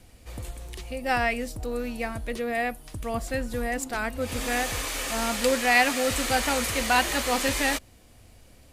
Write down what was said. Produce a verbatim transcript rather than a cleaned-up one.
Hey guys, तो यहाँ पे जो है प्रोसेस जो है स्टार्ट हो चुका है। ब्लो ड्रायर हो चुका था, उसके बाद का प्रोसेस है।